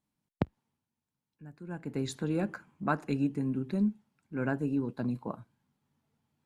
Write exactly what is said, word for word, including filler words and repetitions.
Naturak eta historiak bat egiten duten lorategi botanikoa.